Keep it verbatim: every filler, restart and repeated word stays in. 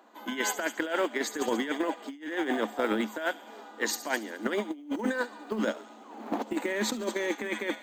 Y está claro que este gobierno quiere venezolanizar España. No hay ninguna duda. ¿Y qué es lo que cree que